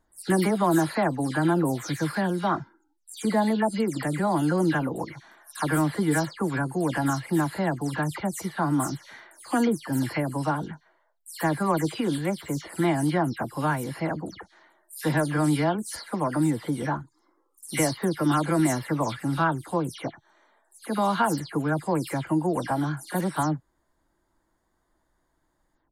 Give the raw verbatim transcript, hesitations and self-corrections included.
Men det var när fäbodarna låg för sig själva. I den lilla bygda Granlunda låg hade de fyra stora gårdarna sina fäbodar tätt tillsammans på en liten fäbovall. Därför var det tillräckligt med en jänta på varje fäbod. Behövde de hjälp så var de ju fyra. Dessutom hade de med sig varsin vallpojke. Det var halvstora pojkar från gårdarna där det fanns